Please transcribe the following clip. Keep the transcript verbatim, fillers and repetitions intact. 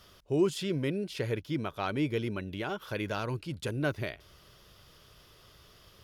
ہو چی مِنہ شہر کی مقامی گلی منڈیاں خریداروں کی جنت ہیں۔